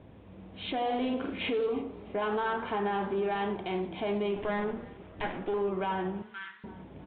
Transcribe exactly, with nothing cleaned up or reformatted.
Shirley Chu, Rama Kannabiran and Thammayburn Abdul Rahman.